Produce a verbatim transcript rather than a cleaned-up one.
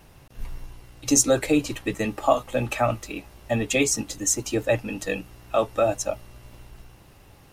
It is located within Parkland County and adjacent to the city of Edmonton, Alberta.